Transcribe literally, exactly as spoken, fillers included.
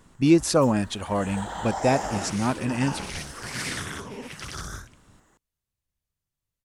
Be it so, answered Harding, but that is not an answer.